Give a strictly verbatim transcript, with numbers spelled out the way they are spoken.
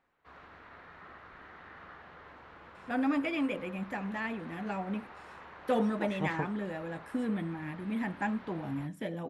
แล้วน้ำมันก็ยังเด็กแต่ยังจำได้อยู่นะเรานี่จมลงไปในน้ำเลยเวลาคลื่นมันมาดูไม่ทันตั้งตัวไงเสร็จแล้ว